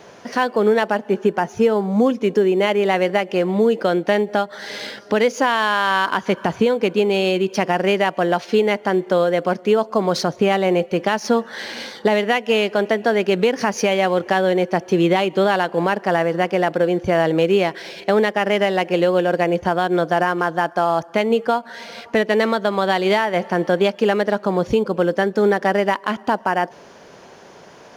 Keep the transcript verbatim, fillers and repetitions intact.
Con una participación multitudinaria y la verdad que muy contentos por esa aceptación que tiene dicha carrera por los fines tanto deportivos como sociales en este caso. La verdad que contentos de que Berja se haya volcado en esta actividad y toda la comarca, la verdad que la provincia de Almería. Es una carrera en la que luego el organizador nos dará más datos técnicos, pero tenemos dos modalidades, tanto diez kilómetros como cinco, por lo tanto una carrera apta para